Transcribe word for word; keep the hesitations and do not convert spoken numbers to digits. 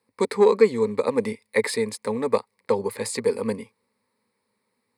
ꯄꯨꯊꯣꯛꯑꯒ ꯌꯣꯟꯕ ꯑꯃꯗꯤ ꯑꯦꯛꯁꯆꯦꯟꯖ ꯇꯧꯅꯕ ꯇꯧꯕ ꯐꯦꯁꯇꯤꯚꯦꯜ ꯑꯃꯅꯤ꯫